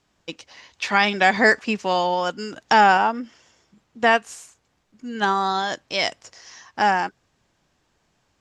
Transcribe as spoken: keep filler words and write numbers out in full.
like trying to hurt people and um that's not it. Um